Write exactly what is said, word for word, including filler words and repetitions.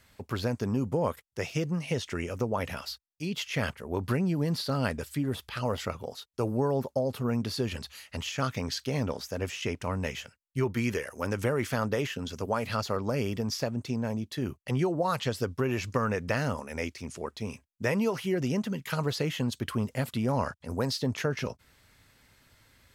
will present the new book, The Hidden History of the White House. Each chapter will bring you inside the fierce power struggles, the world-altering decisions, and shocking scandals that have shaped our nation. You'll be there when the very foundations of the White House are laid in seventeen ninety-two, and you'll watch as the British burn it down in eighteen fourteen. Then you'll hear the intimate conversations between F D R and Winston Churchill,